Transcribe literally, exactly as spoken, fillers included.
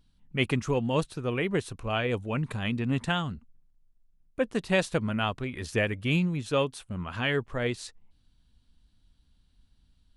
may control most of the labor supply of one kind in a town. But the test of monopoly is that a gain results from a higher price